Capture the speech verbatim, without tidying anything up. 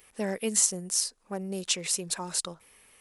There are instances when nature seems hostile.